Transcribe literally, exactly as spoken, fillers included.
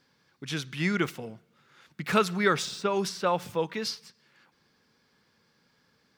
which is beautiful. Because we are so self-focused,